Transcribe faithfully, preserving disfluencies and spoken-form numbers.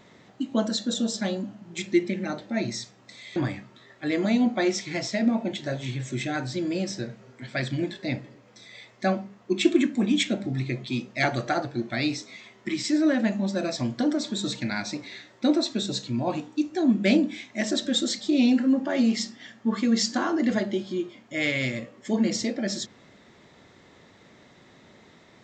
e quantas pessoas saem de determinado país. Alemanha. A Alemanha é um país que recebe uma quantidade de refugiados imensa faz muito tempo. Então, o tipo de política pública que é adotado pelo país precisa levar em consideração tanto as pessoas que nascem, tanto as pessoas que morrem e também essas pessoas que entram no país. Porque o Estado ele vai ter que é, fornecer para essas